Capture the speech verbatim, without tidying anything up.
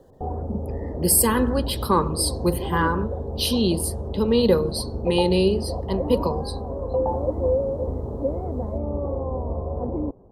The sandwich comes with ham, cheese, tomatoes, mayonnaise, and pickles.